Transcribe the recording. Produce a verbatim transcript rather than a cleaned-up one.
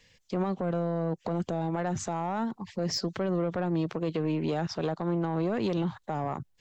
Yo me acuerdo cuando estaba embarazada, fue súper duro para mí porque yo vivía sola con mi novio y él no estaba.